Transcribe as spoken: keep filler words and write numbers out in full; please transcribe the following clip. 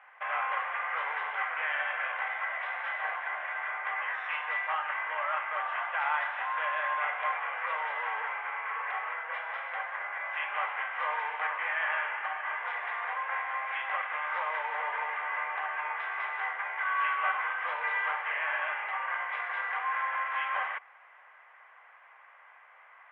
On the floor, I thought she died. She said, I've lost control. She's lost control again. She's lost control. She's lost control again. She's lost